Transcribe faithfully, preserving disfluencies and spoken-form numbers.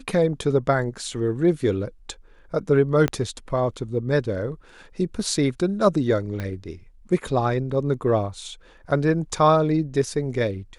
came to the banks of a rivulet at the remotest part of the meadow, he perceived another young lady, reclined on the grass, and entirely disengaged.